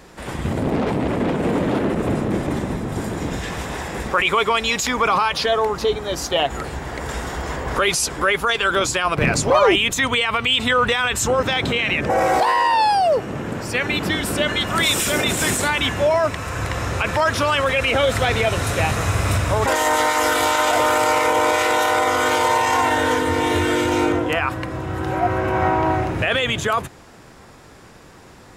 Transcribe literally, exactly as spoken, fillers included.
Pretty quick on YouTube, but a hot shot overtaking this stacker. Great, great freight. There goes down the pass. Woo! All right, YouTube, we have a meet here down at Swarthout Canyon. Woo! seventy-two, seventy-three, and seventy-six, ninety-four. Unfortunately, we're going to be hosted by the other stacker. Yeah. That made me jump.